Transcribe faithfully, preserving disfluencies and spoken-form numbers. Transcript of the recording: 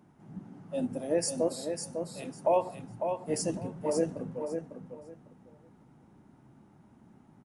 Entre estos, Entre estos el Og es el que puede proporcionar